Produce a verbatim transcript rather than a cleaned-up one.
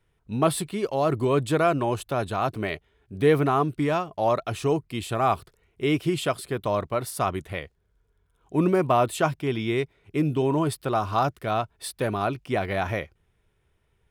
مسکی اور گوجرّہ نوشتہ جات میں دیونامپیا اور اشوک کی شناخت ایک ہی شخص کے طور پر ثابت ہے، ان میں بادشاہ کے لیے ان دونوں اصطلاحات کا استعمال کیا گیا ہے۔